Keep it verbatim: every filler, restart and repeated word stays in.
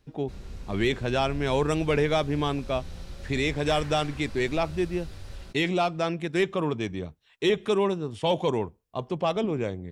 को। अब एक हजार में और रंग बढ़ेगा अभिमान का। फिर एक हजार दान की तो एक लाख दे दिया, एक लाख दान की तो एक करोड़ दे दिया, एक करोड़ सौ करोड़। अब तो पागल हो जाएंगे।